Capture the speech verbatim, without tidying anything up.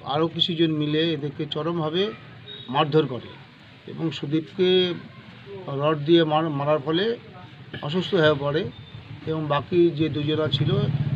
আরও কিছুজন মিলে এদেরকে চরমভাবে মারধর করে এবং সুদীপকে রড দিয়ে মার মারার ফলে অসুস্থ হয়ে পড়ে এবং বাকি যে দুজনা ছিল